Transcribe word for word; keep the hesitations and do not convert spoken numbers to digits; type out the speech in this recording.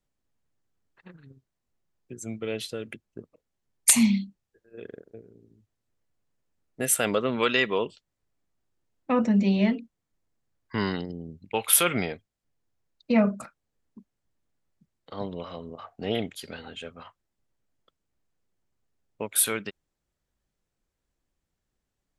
Bizim branşlar bitti. Ee, ne saymadım? Voleybol. O da değil. Hmm, boksör müyüm? Yok. Allah Allah. Neyim ki ben acaba? Boksör değil.